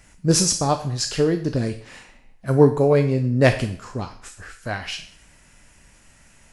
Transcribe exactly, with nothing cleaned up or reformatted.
Missus Boffin has carried the day, and we're going in neck and crop for fashion.